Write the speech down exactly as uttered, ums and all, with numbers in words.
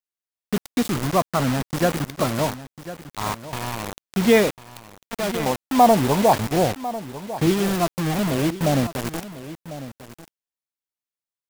티켓을 누가 파느냐, 기자들이 파요. 아, 그게 뭐 십만 원 이런 게 아니고 개인 같은 경우는 뭐 오십만 원짜리